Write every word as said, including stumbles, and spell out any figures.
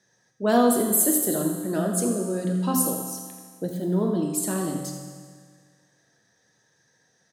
Wells insisted on pronouncing the word apostles with the normally silent